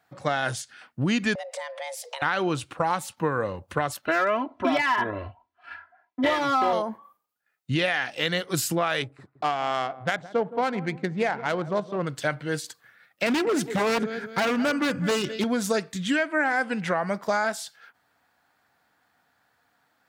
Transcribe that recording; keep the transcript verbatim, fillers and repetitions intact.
class, we did the Tempest, and I was Prospero. Prospero? Prospero. Yeah. Whoa. So, yeah, and it was like, uh, that's so funny because, yeah, I was also in a Tempest, and it was good. I remember they, it was like, did you ever have in drama class